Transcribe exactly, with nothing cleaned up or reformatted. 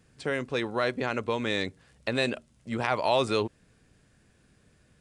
turn and play right behind Aubameyang, and then you have Ozil.